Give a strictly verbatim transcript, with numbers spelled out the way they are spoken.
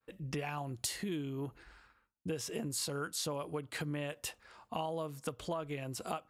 down to this insert, so it would commit all of the plugins up